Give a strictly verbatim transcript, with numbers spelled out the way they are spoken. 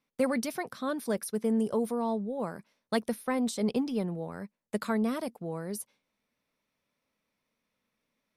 There were different conflicts within the overall war, like the French and Indian War, the Carnatic Wars,